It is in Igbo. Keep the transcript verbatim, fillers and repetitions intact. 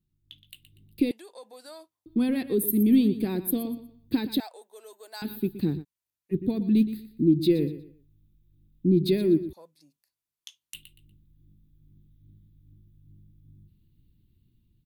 Kedu obodo nwere osimiri nke atọ kacha ogologo n'Africa? Republic Niger. Niger Republic.